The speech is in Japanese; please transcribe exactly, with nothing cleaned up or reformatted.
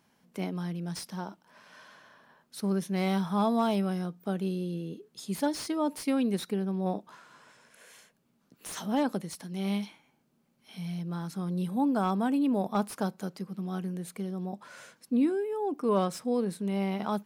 ってまいりました。そうですね。ハワイはやっぱり日差しは強いんですけれども、爽やかでしたね。えー、まあその日本があまりにも暑かったということもあるんですけれども、ニューヨークはそうですね、暑